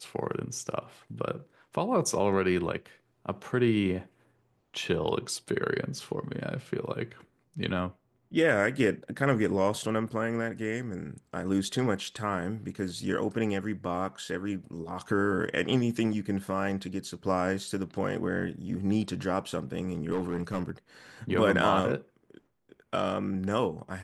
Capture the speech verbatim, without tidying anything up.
for it and stuff. But Fallout's already like a pretty chill experience for me, I feel like, you know? Yeah, I get I kind of get lost when I'm playing that game and I lose too much time because you're opening every box, every locker, and anything you can find to get supplies to the point where you need to drop something and you're over encumbered. You ever But mod um it? um no, I